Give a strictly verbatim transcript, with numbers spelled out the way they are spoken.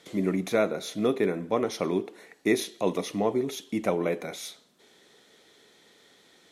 minoritzades no tenen bona salut és el dels mòbils i tauletes.